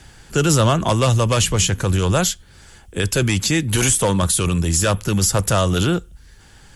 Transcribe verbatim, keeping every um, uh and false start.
zaman Allah'la baş başa kalıyorlar. E, tabii ki dürüst olmak zorundayız. Yaptığımız hataları